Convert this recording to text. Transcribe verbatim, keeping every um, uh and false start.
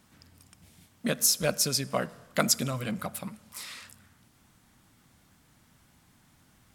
Jetzt werdet ihr sie bald ganz genau wieder im Kopf haben.